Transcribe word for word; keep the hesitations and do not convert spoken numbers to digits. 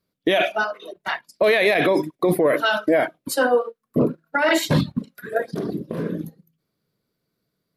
Yeah. About the impact. Oh yeah, yeah. Go, go for it. Um, yeah. So, Crush.